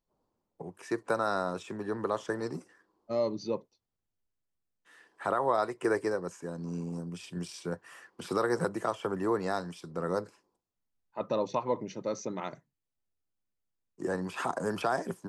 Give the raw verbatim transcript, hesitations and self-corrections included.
وكسبت انا عشرين مليون بال عشرة جنيه دي. اه بالظبط. هروق عليك كده كده، بس يعني مش مش مش لدرجة هديك عشرة مليون، يعني مش الدرجات دي. حتى لو صاحبك مش هتقسم معاه؟ يعني مش حق، مش عارف،